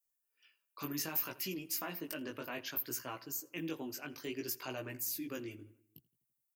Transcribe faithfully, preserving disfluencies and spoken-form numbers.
Kommissar Frattini zweifelt an der Bereitschaft des Rates, Änderungsanträge des Parlaments zu übernehmen.